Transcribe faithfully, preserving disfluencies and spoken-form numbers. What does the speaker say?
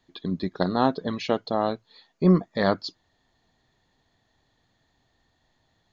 im Dekanat Emschertal im Erzbistum